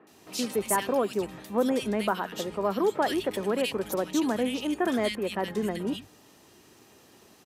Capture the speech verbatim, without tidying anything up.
шістдесят років. Вони найбагатша вікова група і категорія користувачів мережі інтернет, яка динамічно